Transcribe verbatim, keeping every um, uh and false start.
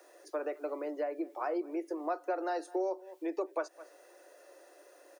इस पर देखने को मिल जाएगी। भाई मिस मत करना इसको, नहीं तो